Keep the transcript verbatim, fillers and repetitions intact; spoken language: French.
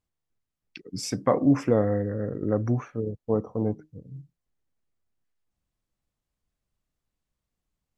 C'est pas ouf la, la, la bouffe, euh, pour être honnête.